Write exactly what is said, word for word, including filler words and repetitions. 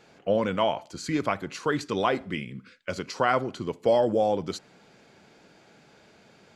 on and off to see if I could trace the light beam as it traveled to the far wall of the